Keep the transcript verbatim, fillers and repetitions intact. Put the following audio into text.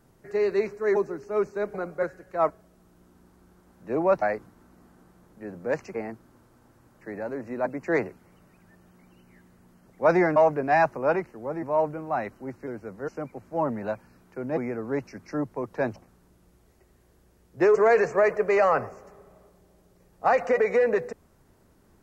I tell you, these three rules are so simple and best to cover. Do what's right. Do the best you can. Treat others as you'd like to be treated. Whether you're involved in athletics or whether you're involved in life, we feel there's a very simple formula to enable you to reach your true potential. Do what's right is right to be honest. I can't begin to